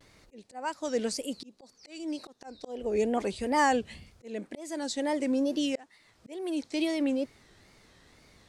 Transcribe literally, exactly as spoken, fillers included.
El trabajo de los equipos técnicos, tanto del gobierno regional, de la Empresa Nacional de Minería, del Ministerio de Minería,